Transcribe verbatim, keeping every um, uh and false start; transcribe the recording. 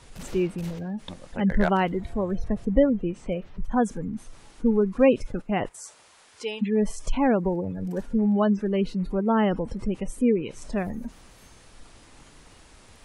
Susie Miller, and provided for respectability's sake with husbands, who were great coquettes, dangerous, terrible women with whom one's relations were liable to take a serious turn.